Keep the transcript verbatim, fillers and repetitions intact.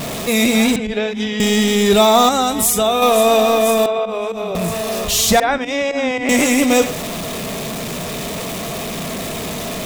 ایران سان شمیم